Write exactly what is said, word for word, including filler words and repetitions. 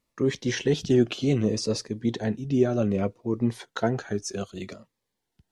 Durch die schlechte Hygiene ist das Gebiet ein idealer Nährboden für Krankheitserreger.